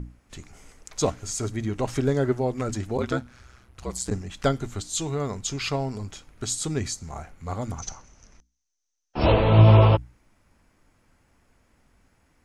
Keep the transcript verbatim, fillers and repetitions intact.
So, jetzt ist das Video doch viel länger geworden, als ich wollte. Trotzdem, ich danke fürs Zuhören und Zuschauen und bis zum nächsten Mal. Maranatha.